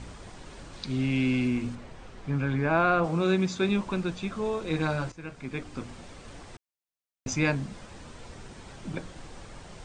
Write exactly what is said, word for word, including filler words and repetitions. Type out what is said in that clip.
Y en realidad uno de mis sueños cuando chico era ser arquitecto. Decían,